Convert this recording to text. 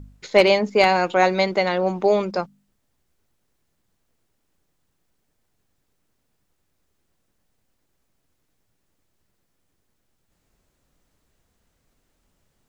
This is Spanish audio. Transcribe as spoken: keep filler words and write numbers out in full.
diferencia realmente en algún punto.